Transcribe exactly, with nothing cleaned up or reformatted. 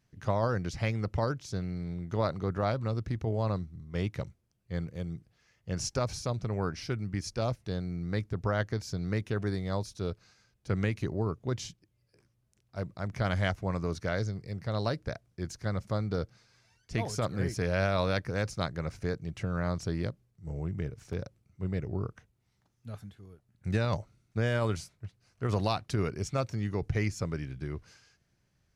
car and just hang the parts and go out and go drive, and other people want to make them and and and stuff something where it shouldn't be stuffed and make the brackets and make everything else to to make it work, which I, I'm kind of half one of those guys and, and kind of like that. It's kind of fun to take oh, something great. and say, oh, that, that's not going to fit, and you turn around and say, yep, well, we made it fit. We made it work. Nothing to it. No. Well, there's there's a lot to it. It's nothing you go pay somebody to do.